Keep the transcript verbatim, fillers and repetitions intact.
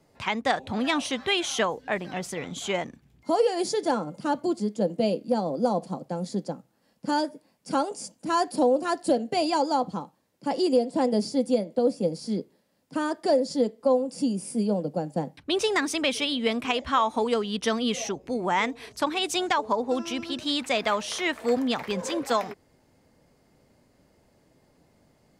谈的同样是对手二零二四人选。侯友宜市长他不只准备要落跑当市长，他长他从他准备要落跑，他一连串的事件都显示。 他更是公器私用的惯犯。民进党新北市议员开炮，侯友宜争议数不完，从黑金到侯侯 G P T， 再到市府秒变靳总。